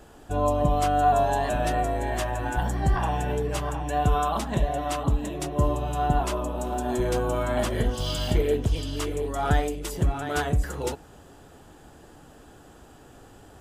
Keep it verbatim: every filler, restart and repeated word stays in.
Boy, I don't know anymore. You're shaking me right to my core.